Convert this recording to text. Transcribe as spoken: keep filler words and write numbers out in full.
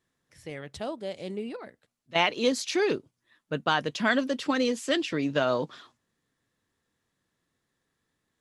Saratoga and New York. That is true. But by the turn of the twentieth century, though,